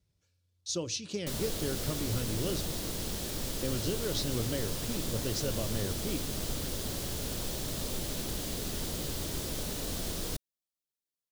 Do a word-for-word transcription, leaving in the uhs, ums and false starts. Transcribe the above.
So if she can't get there, come behind Elizabeth. It was interesting with Mayor Pete, what they said about Mayor Pete.